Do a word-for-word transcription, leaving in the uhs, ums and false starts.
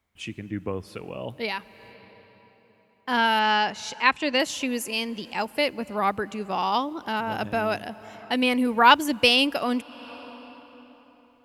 she can do both so well. Yeah. Uh, sh- after this, she was in The Outfit with Robert Duvall, uh, about a, a man who robs a bank owned